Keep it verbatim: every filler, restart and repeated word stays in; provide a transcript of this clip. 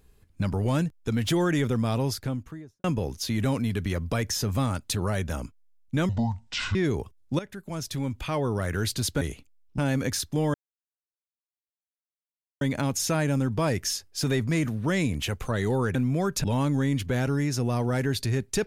Number one, the majority of their models come pre-assembled, so you don't need to be a bike savant to ride them. Number two, Lectric wants to empower riders to spend time exploring outside on their bikes, so they've made range a priority. And more long-range batteries allow riders to hit tip